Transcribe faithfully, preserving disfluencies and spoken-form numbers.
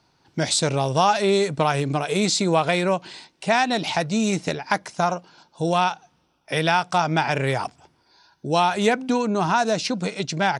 محسن رضائي، إبراهيم رئيسي وغيره، كان الحديث الأكثر هو علاقة مع الرياض، ويبدو أنه هذا شبه إجماع